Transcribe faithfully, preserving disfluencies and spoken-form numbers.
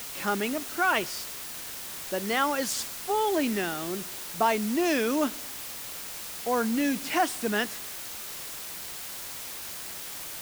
coming of Christ that now is fully known by New or New Testament